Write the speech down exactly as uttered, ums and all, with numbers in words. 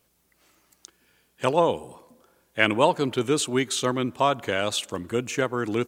Hello, and welcome to this week's sermon podcast from Good Shepherd Lutheran